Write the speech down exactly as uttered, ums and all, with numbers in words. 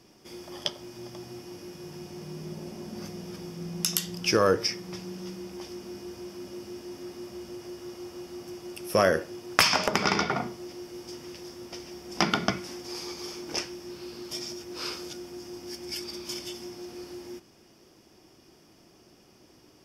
Charge. Fire.